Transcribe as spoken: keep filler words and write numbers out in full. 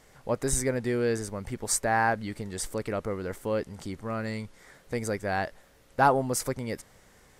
What this is going to do is, is when people stab, you can just flick it up over their foot and keep running, things like that. That one was flicking it